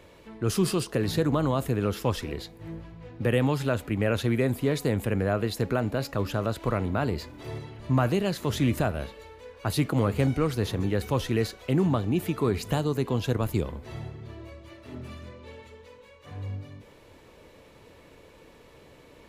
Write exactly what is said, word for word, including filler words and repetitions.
los usos que el ser humano hace de los fósiles. Veremos las primeras evidencias de enfermedades de plantas causadas por animales, maderas fosilizadas, así como ejemplos de semillas fósiles en un magnífico estado de conservación.